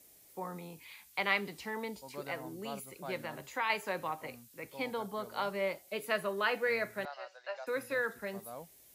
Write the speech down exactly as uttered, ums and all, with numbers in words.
for me, and I'm determined to at least give them a try. So I bought the, the Kindle book of it. It says A Library Apprentice, The Sorcerer Prince,